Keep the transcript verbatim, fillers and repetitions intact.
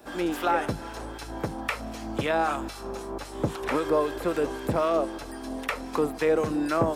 Me fly. Yeah. We'll go to the top, cause they don't know.